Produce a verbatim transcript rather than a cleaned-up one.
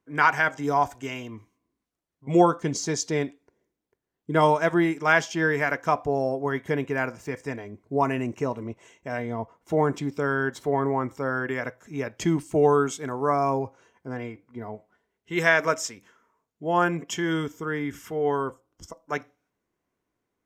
not have the off game, more consistent. You know, every last year he had a couple where he couldn't get out of the fifth inning. One inning killed him. He had, you know, four and two thirds, four and one third. He had a, he had two fours in a row, and then he, you know, he had let's see, one, two, three, four, like